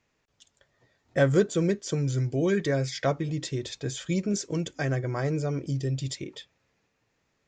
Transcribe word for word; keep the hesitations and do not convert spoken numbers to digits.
Er wird somit zum Symbol der Stabilität, des Friedens und einer gemeinsamen Identität.